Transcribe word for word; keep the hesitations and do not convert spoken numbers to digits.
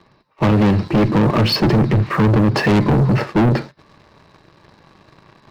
While young people are sitting in front of a table with food.